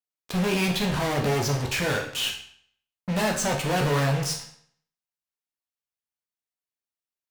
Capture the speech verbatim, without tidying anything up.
to the ancient holidays of the Church, and that such reverence